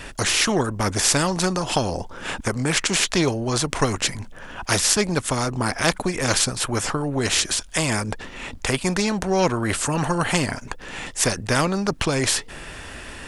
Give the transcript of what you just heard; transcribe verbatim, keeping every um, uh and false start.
Assured by the sounds in the hall that Mister Steele was approaching, I signified my acquiescence with her wishes, and, taking the embroidery from her hand, sat down in the place